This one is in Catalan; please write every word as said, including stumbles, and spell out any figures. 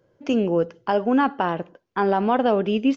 tingut alguna part en la mort d'Euridis